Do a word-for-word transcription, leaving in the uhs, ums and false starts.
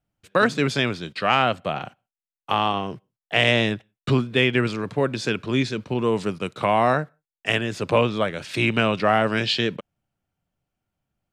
First, they were saying it was a drive-by. Um, and they, there was a report that said the police had pulled over the car, and it's supposed to like a female driver and shit.